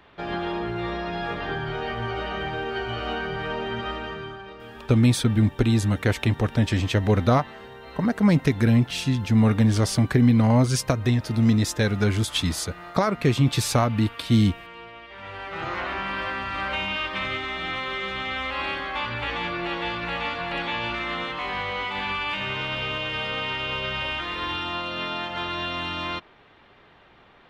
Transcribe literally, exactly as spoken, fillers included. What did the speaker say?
Também sob um prisma que acho que é importante a gente abordar, como é que uma integrante de uma organização criminosa está dentro do Ministério da Justiça? Claro que a gente sabe que